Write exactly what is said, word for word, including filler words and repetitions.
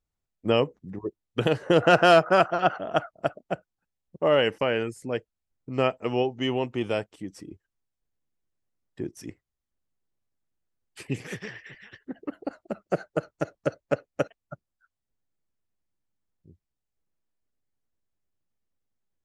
Nope. All right, fine. It's like not. Well, we won't be that cutesy. Cutesy.